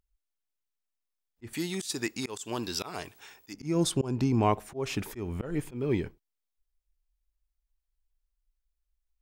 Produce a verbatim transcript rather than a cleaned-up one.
If you're used to the E O S one design, the E O S one D Mark four should feel very familiar.